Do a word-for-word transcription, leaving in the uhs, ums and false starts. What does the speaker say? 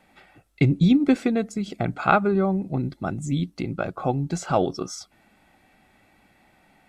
In ihm befindet sich ein Pavillon und man sieht den Balkon des Hauses.